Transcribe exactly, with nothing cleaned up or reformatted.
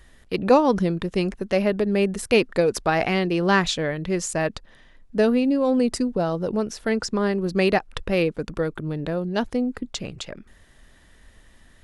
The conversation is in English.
It galled him to think that they had been made the scapegoats by Andy Lasher and his set, though he knew only too well that once Frank's mind was made up to pay for the broken window, nothing could change him.